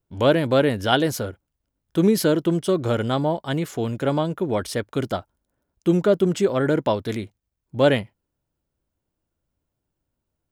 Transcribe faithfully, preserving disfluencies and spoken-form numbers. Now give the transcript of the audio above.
बरें बरें जालें सर. तुमी सर तुमचो घरनामो आनी फोन क्रमांक वॉट्सऍप करतां. तुमकां तुमची ऑर्डर पावतली. बरें.